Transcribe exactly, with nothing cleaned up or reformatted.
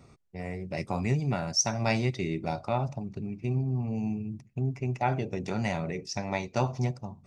Ok, vậy còn nếu như mà săn mây ấy, thì bà có thông tin khuyến khuyến khuyến cáo cho tôi chỗ nào để săn mây tốt nhất không?